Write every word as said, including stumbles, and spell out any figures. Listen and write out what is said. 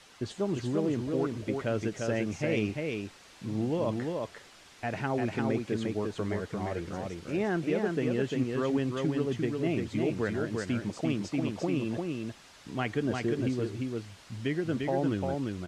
This film is really important because it's saying, hey, hey, look, look at how we can make this work for American audiences. And the other thing is you throw in two really big names, Yul Brynner and Steve McQueen. Steve McQueen, my goodness, he was he was bigger than Paul Newman.